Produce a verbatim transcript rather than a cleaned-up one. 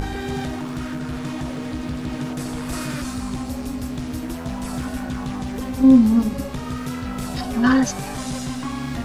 うんうん。します。